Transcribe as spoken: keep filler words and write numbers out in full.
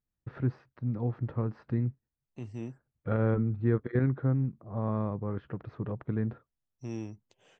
befristeten Aufenthaltsding Mhm. ähm, hier wählen können, aber ich glaube, das wurde abgelehnt. Hm.